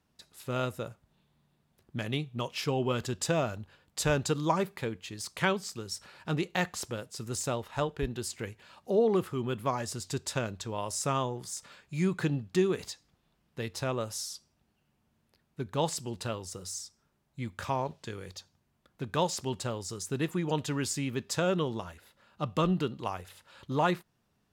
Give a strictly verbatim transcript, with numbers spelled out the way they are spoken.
further. Many, not sure where to turn, turn to life coaches, counsellors, and the experts of the self-help industry, all of whom advise us to turn to ourselves. You can do it, they tell us. The gospel tells us you can't do it. The gospel tells us that if we want to receive eternal life, abundant life, life